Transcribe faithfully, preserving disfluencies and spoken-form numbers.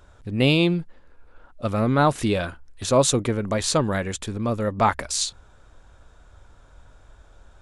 The name of Amalthea is also given by some writers to the mother of Bacchus.